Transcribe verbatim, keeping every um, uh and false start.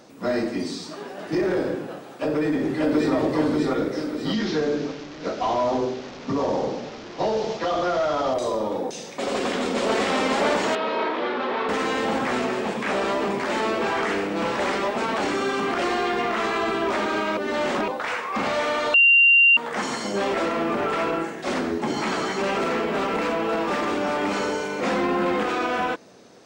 Meisjes, heren en vrienden, kunt u het. Hier zijn de oude blauw. Hofkanaal.